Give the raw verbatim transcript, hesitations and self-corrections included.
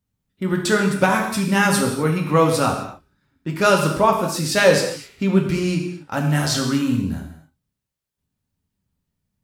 He returns back to Nazareth where he grows up, because the prophecy says he would be a Nazarene.